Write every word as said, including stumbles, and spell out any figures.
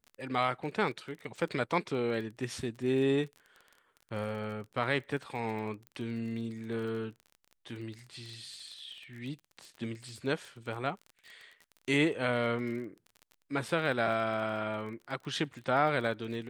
Elle m'a raconté un truc. En fait, ma tante, euh, elle est décédée, euh, pareil, peut-être en deux mille, euh, deux mille dix-huit, deux mille dix-neuf, vers là. Et euh, ma sœur, elle a accouché plus tard, elle a donné le